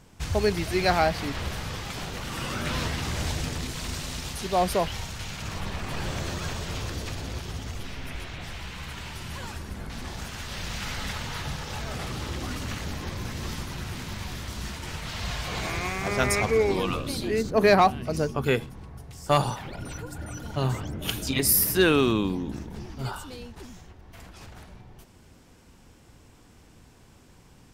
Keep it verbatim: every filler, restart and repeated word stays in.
后面几只应该还行。自爆送。好像差不多了。OK， 好，完成。OK， 啊啊，结束啊。